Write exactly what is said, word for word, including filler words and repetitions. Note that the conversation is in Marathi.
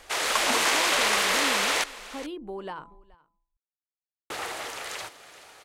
हरी बोला.